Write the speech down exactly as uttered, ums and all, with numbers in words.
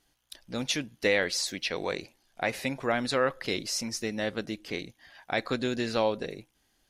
Don't you dare switch away. I think rhymes are okay, since they never decay. I could do this all day.